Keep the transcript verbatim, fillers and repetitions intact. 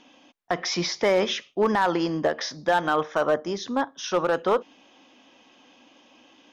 Existeix un alt índex d'analfabetisme, sobretot